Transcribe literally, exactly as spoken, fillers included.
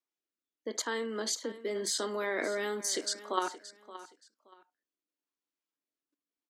The time must have been somewhere around six o'clock.